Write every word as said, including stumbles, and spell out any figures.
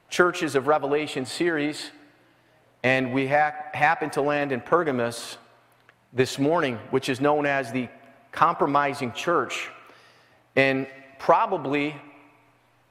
Churches of Revelation series, and we ha- happen to land in Pergamos this morning, which is known as the compromising church. And probably